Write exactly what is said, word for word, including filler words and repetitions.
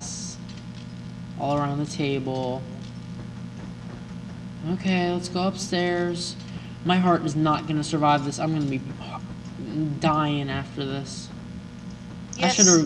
all around the table. Okay, let's go upstairs. My heart is not gonna survive this. I'm gonna be dying after this. Yes. I should have